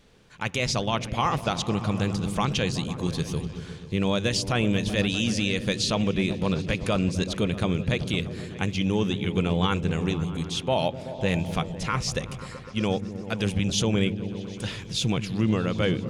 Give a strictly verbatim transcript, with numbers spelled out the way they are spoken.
I guess a large part of that's going to come down to the franchise that you go to, though. You know, at this time, it's very easy if it's somebody, one of the big guns that's going to come and pick you, and you know that you're going to land in a really good spot, then fantastic. You know, there's been so many, so much rumour about